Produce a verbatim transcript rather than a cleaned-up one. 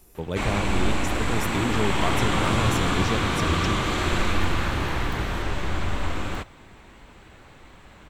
Po lekárni stretol s tým, že pacient nahlásil nežiaduce účinky.